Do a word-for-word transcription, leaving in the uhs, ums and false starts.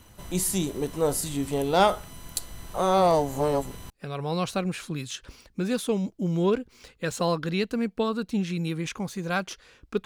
ici, maintenant, si je viens là, ah, voyons. É normal nós estarmos felizes, mas esse humor, essa alegria também pode atingir níveis considerados